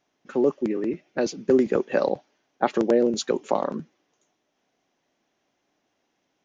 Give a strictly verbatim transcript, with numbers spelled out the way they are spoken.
colloquially as Billy Goat Hill, after Whalen's goat farm.